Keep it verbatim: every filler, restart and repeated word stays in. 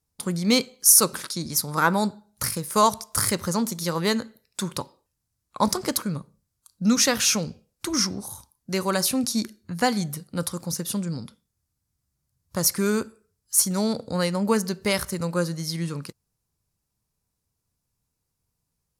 entre guillemets, socles, qui sont vraiment très fortes, très présentes et qui reviennent tout le temps. En tant qu'être humain, nous cherchons toujours des relations qui valident notre conception du monde. Parce que sinon, on a une angoisse de perte et une angoisse de désillusion.